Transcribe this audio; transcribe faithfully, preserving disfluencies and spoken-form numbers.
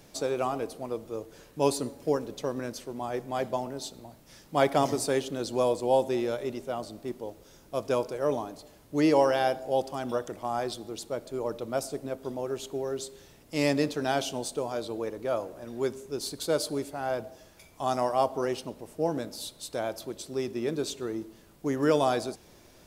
set it on. It's one of the most important determinants for my, my bonus and my, my compensation, as well as all the uh, eighty thousand people of Delta Airlines. We are at all-time record highs with respect to our domestic Net Promoter Scores, and international still has a way to go. And with the success we've had on our operational performance stats, which lead the industry, we realize that